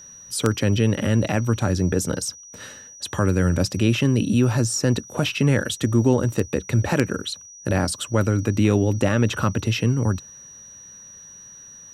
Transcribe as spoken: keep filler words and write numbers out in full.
search engine and advertising business. As part of their investigation, the E U has sent questionnaires to Google and Fitbit competitors. It asks whether the deal will damage competition or